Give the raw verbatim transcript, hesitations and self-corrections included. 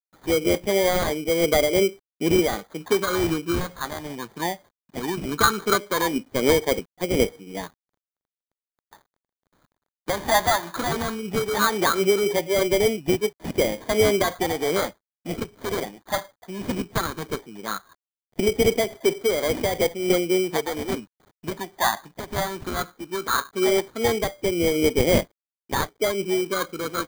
지역의 평화와 안정을 바라는 우리와 국제사회 요구에 반하는 것으로 매우 유감스럽다는 입장을 하게 됐습니다. 러시아가 우크라이나 문제에 대한 양보를 제기한다는 미국 측의 서면 답변에 대해 이십칠일 첫 공식 입장을 밝혔습니다. 디미트리 페스코프 러시아 대통령궁 대변인은 미국과 북대서양 종합기구 나토의 서면 답변 내용에 대해 약간 주의가 들어서